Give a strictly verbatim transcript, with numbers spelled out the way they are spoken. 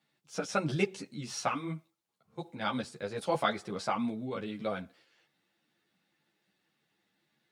så sådan lidt i samme hug nærmest. Altså jeg tror faktisk, det var samme uge, og det er ikke løgn.